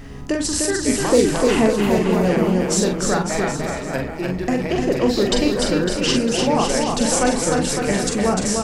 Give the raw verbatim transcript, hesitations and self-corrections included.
There's a certain fate for having a woman, said Crossman, and if it overtakes her, she is lost to Cypher and to us.